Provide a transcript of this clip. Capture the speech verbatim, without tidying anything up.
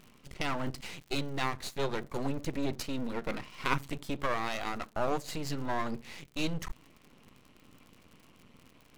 talent in Knoxville. They're going to be a team we're going to have to keep our eye on all season long in